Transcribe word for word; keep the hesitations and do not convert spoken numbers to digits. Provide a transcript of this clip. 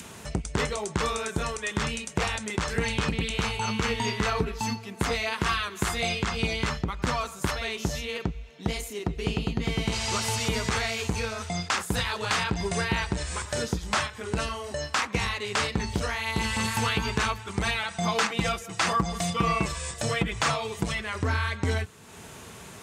Big old buzz on the lead got me dreaming. I'm really loaded, you can tell how I'm singing. My car's a spaceship, let's hit beaming. Garcia Vega, a sour apple rap. My kush is my cologne, I got it in the trap. Swinging off the map, hold me up some purple stuff. Twenty toes when I ride, girl.